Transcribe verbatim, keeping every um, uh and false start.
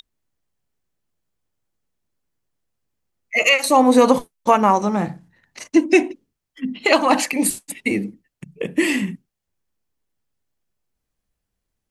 É, é só o Museu do Ronaldo, não é? É o mais conhecido.